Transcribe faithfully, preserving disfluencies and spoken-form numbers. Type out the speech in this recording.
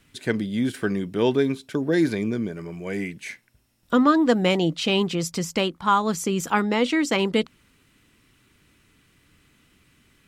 can be used for new buildings to raising the minimum wage. Among the many changes to state policies are measures aimed at